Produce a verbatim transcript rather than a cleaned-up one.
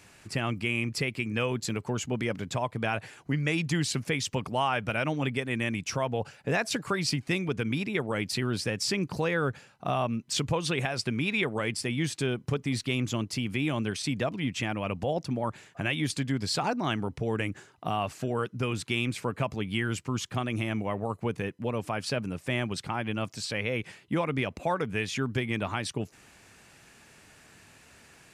Town game, taking notes, and of course we'll be able to talk about it. We may do some Facebook Live, but I don't want to get in any trouble. And that's a crazy thing with the media rights here is that Sinclair um, supposedly has the media rights. They used to put these games on T V on their C W channel out of Baltimore, and I used to do the sideline reporting uh, for those games for a couple of years. Bruce Cunningham, who I work with at one oh five point seven The Fan, was kind enough to say, hey, you ought to be a part of this. You're big into high school